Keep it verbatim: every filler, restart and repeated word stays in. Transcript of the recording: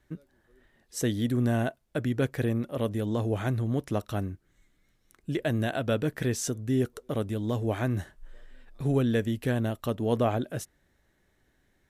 سيدنا أبي بكر رضي الله عنه مطلقا، لأن أبا بكر الصديق رضي الله عنه هو الذي كان قد وضع الأساس